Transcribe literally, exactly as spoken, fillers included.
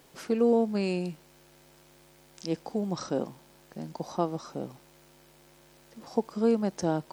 אפילו מיקום אחר, כן, כוכב אחר. אתם חוקרים את